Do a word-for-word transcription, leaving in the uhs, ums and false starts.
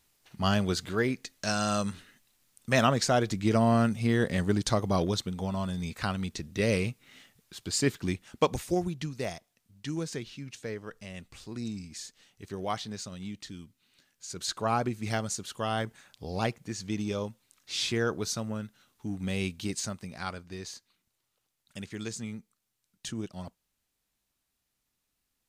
Mine was great. Um, man, I'm excited to get on here and really talk about what's been going on in the economy today specifically. But before we do that, do us a huge favor and please, if you're watching this on YouTube, subscribe if you haven't subscribed, like this video, share it with someone who may get something out of this. And if you're listening to it on a